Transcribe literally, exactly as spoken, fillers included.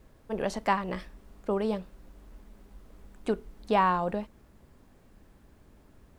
มันหยุดราชการนะรู้หรือยังหยุดยาวด้วย